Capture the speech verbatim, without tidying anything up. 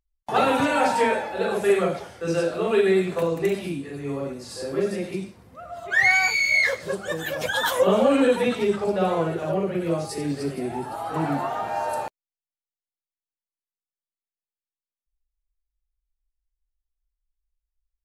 Well, I'm going to ask you a little favour. There's a, a lovely lady called Nikki in the audience. Uh, where's Nikki? Well, I'm wondering if Nikki would come down, and I want to bring you on stage, Nikki. Maybe.